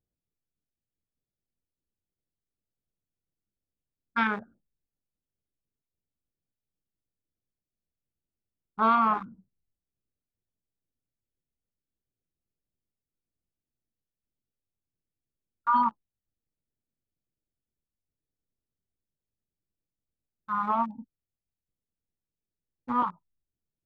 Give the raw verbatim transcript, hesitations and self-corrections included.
嗯，哦，哦，哦，哦，